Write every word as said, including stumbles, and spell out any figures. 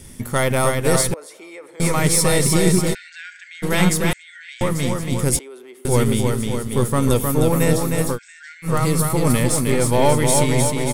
and cried out, "This was he of whom I said, he who ranks before me, because he was before me. For from the fullness of his fullness we have all received